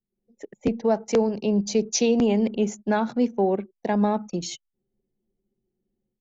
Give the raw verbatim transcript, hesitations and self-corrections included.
Die Situation in Tschetschenien ist nach wie vor dramatisch.